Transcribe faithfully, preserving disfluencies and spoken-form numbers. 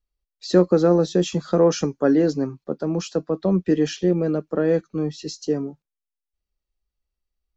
Всё оказалось очень хорошим, полезным, потому что потом перешли мы на проектную систему.